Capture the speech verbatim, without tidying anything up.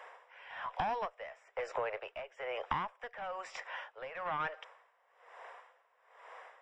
All of this is going to be exiting off the coast later on